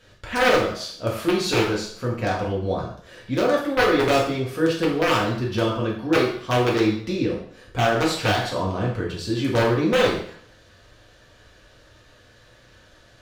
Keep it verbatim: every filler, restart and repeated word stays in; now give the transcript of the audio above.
Pounds of free service from Capital One. You don't have to worry about being first in line to jump on a great holiday deal. Paramus tracks online purchases you've already made.